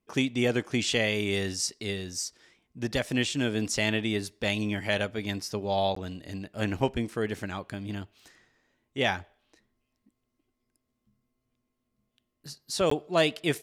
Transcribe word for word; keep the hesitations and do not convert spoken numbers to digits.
the other cliche is is the definition of insanity is banging your head up against the wall and, and, and hoping for a different outcome, you know? Yeah. So like if,